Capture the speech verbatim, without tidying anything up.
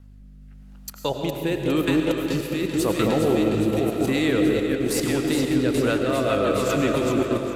Hormis le fait de tout simplement de siroter une pina colada sous les